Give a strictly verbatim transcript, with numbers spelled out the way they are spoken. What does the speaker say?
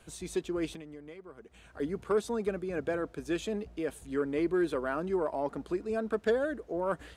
situation in your neighborhood. Are you personally going to be in a better position if your neighbors around you are all completely unprepared, or